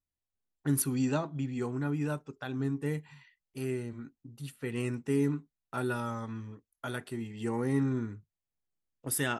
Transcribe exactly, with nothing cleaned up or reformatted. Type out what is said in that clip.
en su vida vivió una vida totalmente eh, diferente a la, mm, a la que vivió en, o sea,